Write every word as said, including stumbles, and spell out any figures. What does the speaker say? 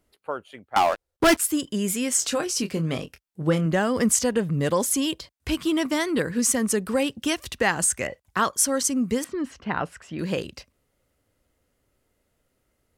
purchasing power. What's the easiest choice you can make? Window instead of middle seat? Picking a vendor who sends a great gift basket? Outsourcing business tasks you hate?